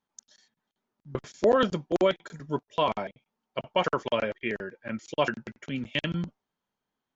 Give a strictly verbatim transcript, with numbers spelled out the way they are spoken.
Before the boy could reply, a butterfly appeared and fluttered between him